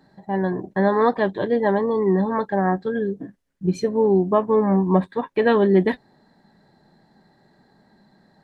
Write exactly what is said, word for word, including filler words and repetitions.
فعلا انا ماما كانت بتقولي زمان ان هما كانوا على طول بيسيبوا بابهم مفتوح كده، واللي داخل